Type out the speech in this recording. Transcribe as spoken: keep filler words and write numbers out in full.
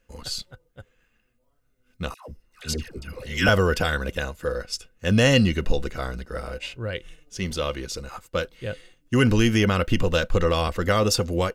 No, just kidding. You could have a retirement account first, and then you could pull the car in the garage. Right. Seems obvious enough, but yep. You wouldn't believe the amount of people that put it off, regardless of what